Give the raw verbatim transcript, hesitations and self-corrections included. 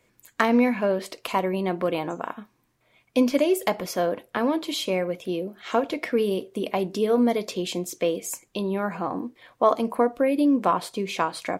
I'm your host, Katerina Borenova. In today's episode, I want to share with you how to create the ideal meditation space in your home while incorporating Vastu Shastra